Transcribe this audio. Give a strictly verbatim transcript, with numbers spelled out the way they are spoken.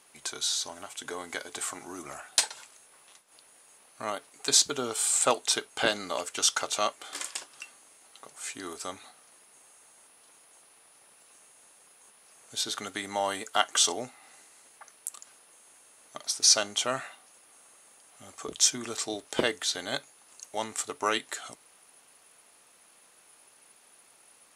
meters, so I'm going to have to go and get a different ruler. Right, this bit of felt tip pen that I've just cut up, I've got a few of them. This is going to be my axle. That's the centre. I put two little pegs in it, one for the brake,